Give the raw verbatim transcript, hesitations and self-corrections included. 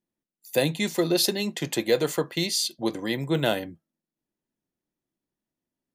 Thank you for listening to Together for Peace with Reem Gunaim.